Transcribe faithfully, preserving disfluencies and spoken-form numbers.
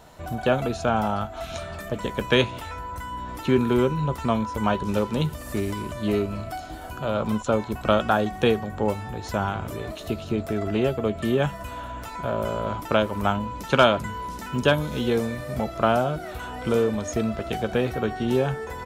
chẳng để xa bạch chạy cái tê chuyên lướn nó nông sơ mai tùm nộp ní thì dường mình sau chỉប្រើđáy tê bằng bồn để xa về chơi tiêu lía cái đôi chiaប្រើកម្លាំងច្រើនអញ្ចឹងយើងមកប្រើលើម៉ាស៊ីនបច្ចេកទេសក៏ដូចជា